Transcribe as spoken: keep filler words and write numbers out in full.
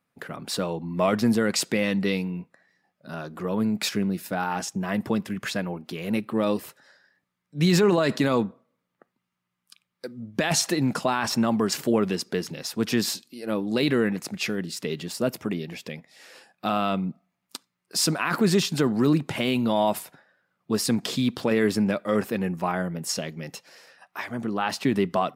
Khurram. So margins are expanding, uh, growing extremely fast, nine point three percent organic growth. These are like, you know, best in class numbers for this business, which is, you know, later in its maturity stages. So that's pretty interesting. Um, some acquisitions are really paying off with some key players in the earth and environment segment. I remember last year they bought